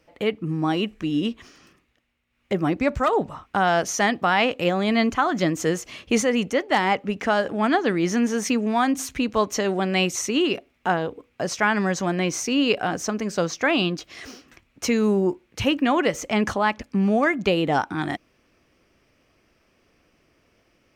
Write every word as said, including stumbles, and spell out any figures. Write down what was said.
It might be It might be a probe uh, sent by alien intelligences. He said he did that because one of the reasons is he wants people to, when they see uh, astronomers, when they see uh, something so strange, to take notice and collect more data on it.